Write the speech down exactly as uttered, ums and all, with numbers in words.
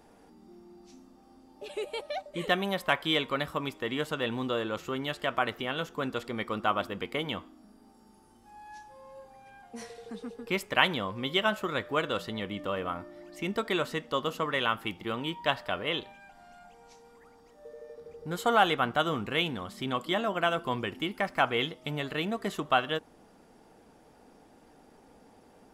Y también está aquí el conejo misterioso del mundo de los sueños que aparecía en los cuentos que me contabas de pequeño. Qué extraño, me llegan sus recuerdos, señorito Evan. Siento que lo sé todo sobre el anfitrión y Cascabel. No solo ha levantado un reino, sino que ha logrado convertir Cascabel en el reino que su padre